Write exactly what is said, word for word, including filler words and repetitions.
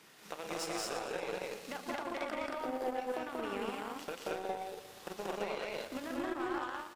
Tangan di sisa ya? Nggak, udah, udah, udah, udah, udah, udah, udah, udah, udah, udah, udah, udah, udah, udah, udah, udah,